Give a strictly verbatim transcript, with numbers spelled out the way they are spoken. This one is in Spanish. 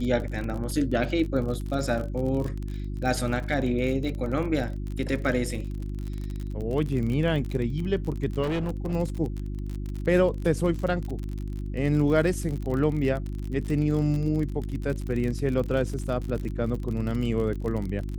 y agrandamos el viaje y podemos pasar por la zona Caribe de Colombia. ¿Qué te parece? Oye, mira, increíble porque todavía no conozco, pero te soy franco, en lugares en Colombia he tenido muy poquita experiencia y la otra vez estaba platicando con un amigo de Colombia